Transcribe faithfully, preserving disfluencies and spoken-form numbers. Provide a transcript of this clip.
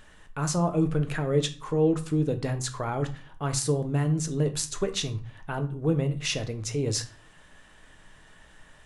As our open carriage crawled through the dense crowd, I saw men's lips twitching and women shedding tears.